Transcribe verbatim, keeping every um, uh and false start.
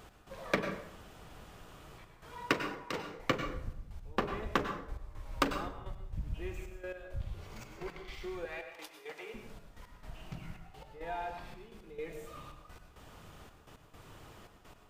There are three plates